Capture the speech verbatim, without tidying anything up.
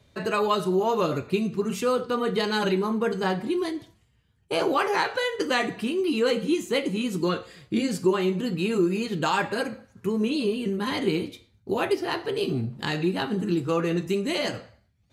Yatra was over. King Purushottama Jana remembered the agreement. Hey, what happened to that king? He said he is, go he is going to give his daughter to me in marriage. What is happening? We haven't really heard anything there.